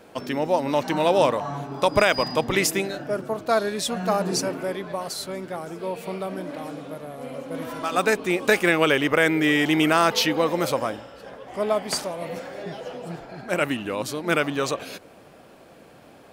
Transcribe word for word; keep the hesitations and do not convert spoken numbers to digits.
Ottimo, un ottimo lavoro. Top report, top listing? Per portare risultati serve ribasso e incarico fondamentali per, per i Ma la tecnica qual è? Li prendi, li minacci, come so fai? Con la pistola. Meraviglioso, meraviglioso.